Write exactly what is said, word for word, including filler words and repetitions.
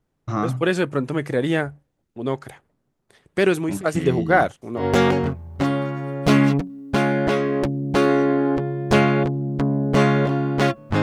Entonces Ajá, por eso de pronto me crearía un Okra. Pero es muy ok. fácil de jugar, un Okra.